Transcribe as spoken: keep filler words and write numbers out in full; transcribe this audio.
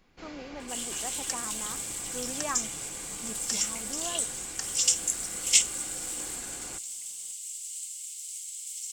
ช่วงนี้เป็นวันหยุดราชการนะรู้หรือยังหยุดยาวด้วย